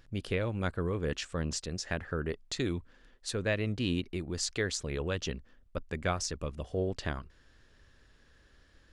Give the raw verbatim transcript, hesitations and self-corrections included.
Mikhail Makarovich, for instance, had heard it too, so that indeed it was scarcely a legend, but the gossip of the whole town.